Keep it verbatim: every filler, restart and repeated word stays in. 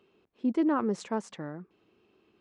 He did not mistrust her.